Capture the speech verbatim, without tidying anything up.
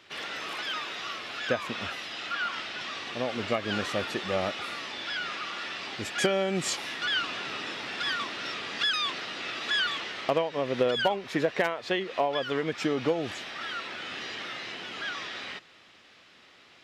Definitely. I don't want to be dragging this out it right. There's turns. I don't know whether they're bonxes I can't see or whether they're immature gulls.